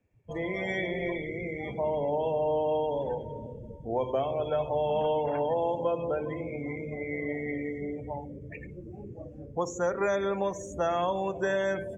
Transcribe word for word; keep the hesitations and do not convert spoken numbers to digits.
وبعله ببليه وسر المستودع